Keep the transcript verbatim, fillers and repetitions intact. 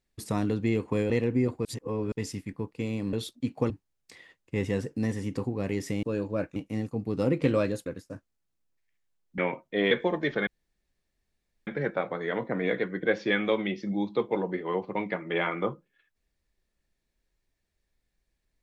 gustaban los videojuegos, era el videojuego específico que y cuál que decías necesito jugar ese, puedo jugar en el computador y que lo hayas, pero está. No, eh, por diferentes etapas, digamos que a medida que fui creciendo, mis gustos por los videojuegos fueron cambiando.